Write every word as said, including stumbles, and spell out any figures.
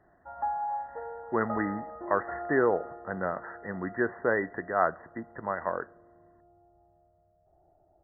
when we are still enough and we just say to God, speak to my heart.